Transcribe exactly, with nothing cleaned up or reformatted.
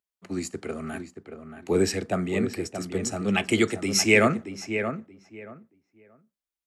pudiste perdonar, pudiste perdonar. Puede ser también Puede que estés también pensando en aquello que te hicieron, que te hicieron, te hicieron, te hicieron.